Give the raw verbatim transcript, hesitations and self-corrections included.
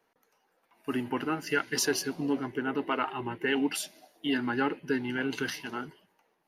Por importancia, es el segundo campeonato para amateurs y el mayor de nivel regional.